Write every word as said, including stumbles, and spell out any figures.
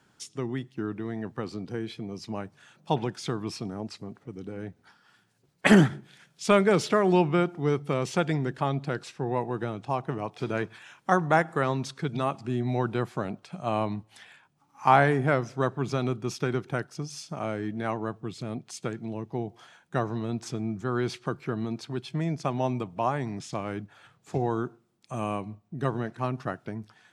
The week you're doing a presentation is my public service announcement for the day. So I'm going to start a little bit with uh, setting the context for what we're going to talk about today. Our backgrounds could not be more different. Um, I have represented the state of Texas. I now represent state and local governments and various procurements, which means I'm on the buying side for um, government contracting.